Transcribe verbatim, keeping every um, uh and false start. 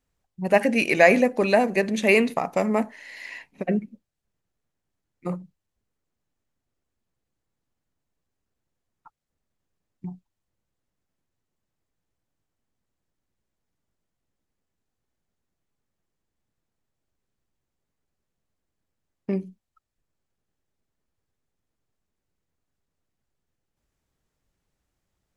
هتاخدي العيلة كلها بجد، مش هينفع، فاهمة؟ فانت مم.